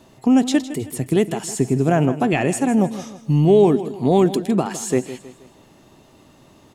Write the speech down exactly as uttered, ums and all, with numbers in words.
con la certezza che le tasse che dovranno pagare saranno molto, molto più basse